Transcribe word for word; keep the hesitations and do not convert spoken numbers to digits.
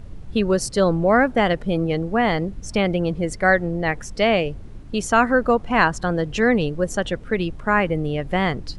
He was still more of that opinion when, standing in his garden next day, he saw her go past on the journey with such a pretty pride in the event.